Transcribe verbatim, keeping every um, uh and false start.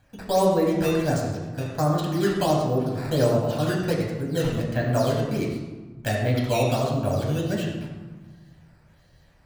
The twelve lady building lesson has promised to be responsible for the sale of one hundred tickets for admission at ten dollars apiece. That makes twelve thousand dollars in admission.